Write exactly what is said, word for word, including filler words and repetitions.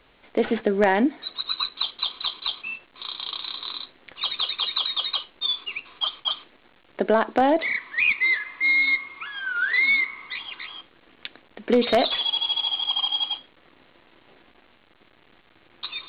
This is the wren. The blackbird. The blue tit.